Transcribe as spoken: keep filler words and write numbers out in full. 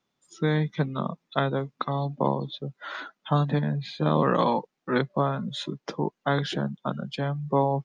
Second, at gunboat contains several references to action and jumbo